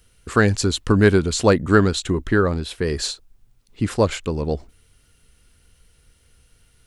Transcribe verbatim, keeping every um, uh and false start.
Francis permitted a slight grimace to appear on his face. He flushed a little.